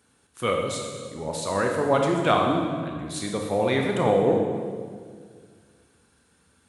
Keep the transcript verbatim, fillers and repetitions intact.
First, you are sorry for what you've done, and you see the folly of it all.